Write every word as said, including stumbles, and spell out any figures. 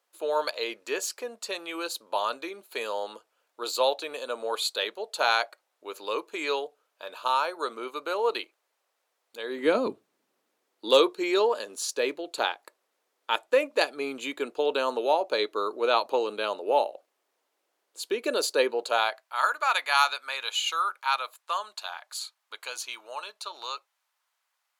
form a discontinuous bonding film, resulting in a more stable tack with low peel and high removability. There you go. Low peel and stable tack. I think that means you can pull down the wallpaper without pulling down the wall. Speaking of stable tack, I heard about a guy that made a shirt out of thumbtacks because he wanted to look